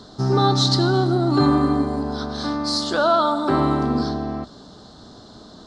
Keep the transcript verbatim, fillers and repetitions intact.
much too strong.